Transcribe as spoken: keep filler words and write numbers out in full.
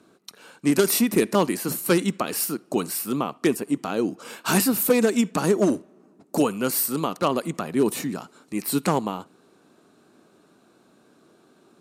你的七铁到底是飞一百四滚十码变成一百五，还是飞了一百五滚了十码到了一百六去啊？你知道吗？